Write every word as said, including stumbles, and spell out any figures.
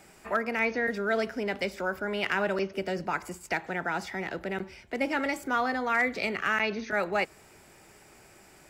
Organizers really cleaned up their store for me. I would always get those boxes stuck whenever I was trying to open them, but they come in a small and a large, and I just wrote what